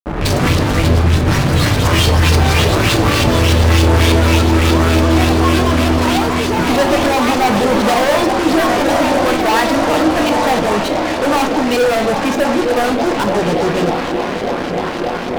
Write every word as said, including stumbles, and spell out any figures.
O nosso e-mail é notícias do campo arroba